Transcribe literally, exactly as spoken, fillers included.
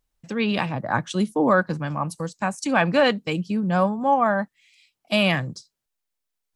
three. I had actually four because my mom's horse passed two. I'm good. Thank you. No more. And